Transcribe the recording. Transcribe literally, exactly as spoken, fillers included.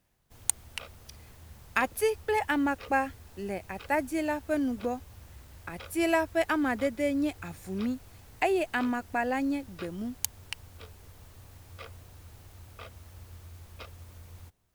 Ati kple amakpa le atadie la ƒe nugbɔ. Ati la ƒe amadede nye avumi eye amakpa la nye gbemu.